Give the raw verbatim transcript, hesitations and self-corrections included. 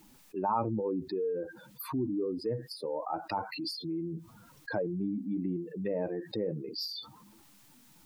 Larmoj de furiozeco atakis min, kaj mi ilin ne retenis.